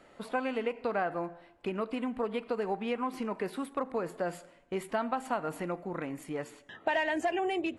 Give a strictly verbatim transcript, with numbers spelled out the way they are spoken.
Mostrarle al electorado que no tiene un proyecto de gobierno, sino que sus propuestas están basadas en ocurrencias. Para lanzarle una invitación